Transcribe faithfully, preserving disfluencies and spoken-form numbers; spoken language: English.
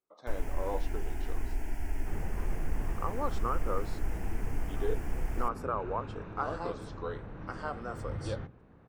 ten are all streaming shows. I watched Narcos. You did? No, I said I'll watch it. Narcos have, is great. I have Netflix. Yeah.